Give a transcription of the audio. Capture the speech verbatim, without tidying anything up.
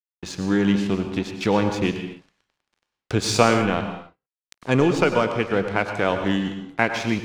this really sort of disjointed persona. And also by Pedro Pascal, who actually